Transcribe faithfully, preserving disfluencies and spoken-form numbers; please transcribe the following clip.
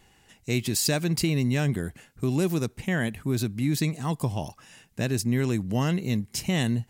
ages seventeen and younger, who live with a parent who is abusing alcohol. That is nearly one in ten